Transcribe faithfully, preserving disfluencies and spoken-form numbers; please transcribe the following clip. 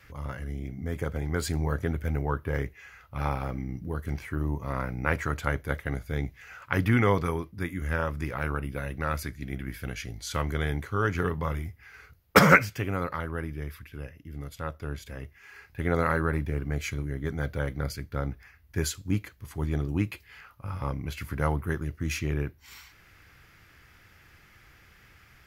uh, any makeup, any missing work, independent work day, um, working through on NitroType, that kind of thing. I do know, though, that you have the iReady diagnostic you need to be finishing. So I'm going to encourage everybody to take another iReady day for today, even though it's not Thursday. Take another iReady day to make sure that we are getting that diagnostic done this week, before the end of the week. Um, Mister Friedel would greatly appreciate it.